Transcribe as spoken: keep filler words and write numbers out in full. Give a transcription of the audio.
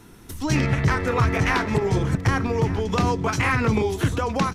Fleet acting like an admiral, admirable though, but animals don't walk.